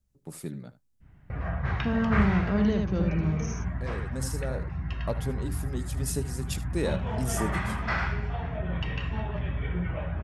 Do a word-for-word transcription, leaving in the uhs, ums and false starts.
bu filmi. Ha, öyle yapıyordunuz. Evet, mesela atıyorum ilk filmi iki bin sekizde çıktı ya, izledik.